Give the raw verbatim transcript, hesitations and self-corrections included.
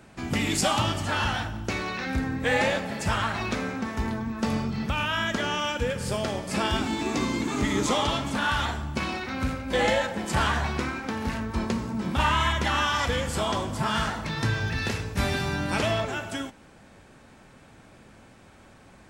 He's on time, every time. My God is on time. He's on time, every time. My God is on time.